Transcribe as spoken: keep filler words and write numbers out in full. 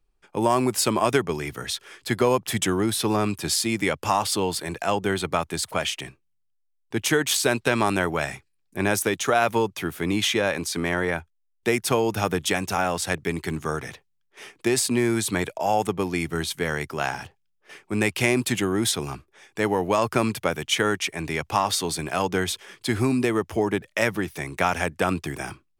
along with some other believers, to go up to Jerusalem to see the apostles and elders about this question. The church sent them on their way, and as they traveled through Phoenicia and Samaria, they told how the Gentiles had been converted. This news made all the believers very glad. When they came to Jerusalem, they were welcomed by the church and the apostles and elders, to whom they reported everything God had done through them,